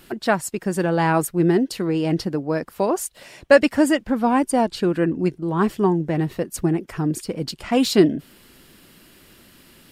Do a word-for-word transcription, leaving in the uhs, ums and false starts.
not just because it allows women to re-enter the workforce, but because it provides our children with lifelong benefits when it comes to education.